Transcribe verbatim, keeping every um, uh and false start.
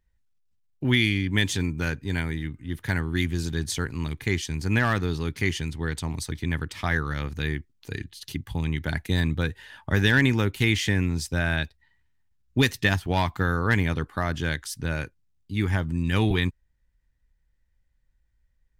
we mentioned that, you know, you, you've kind of revisited certain locations, and there are those locations where it's almost like you never tire of. They, they just keep pulling you back in. But are there any locations that with Deathwalker or any other projects that you have no interest